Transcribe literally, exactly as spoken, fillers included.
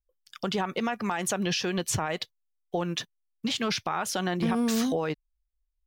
Und die haben immer gemeinsam eine schöne Zeit und nicht nur Spaß, sondern die mhm. haben Freude.